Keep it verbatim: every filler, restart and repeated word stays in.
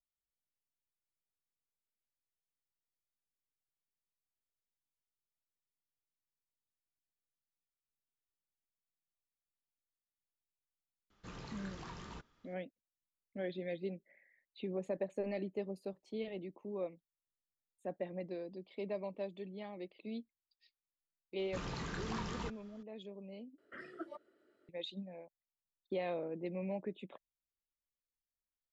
Oui, oui, j'imagine. Tu vois sa personnalité ressortir et du coup, euh, ça permet de, de créer davantage de liens avec lui. Et euh, au niveau des moments de la journée, j'imagine euh, qu'il y a euh, des moments que tu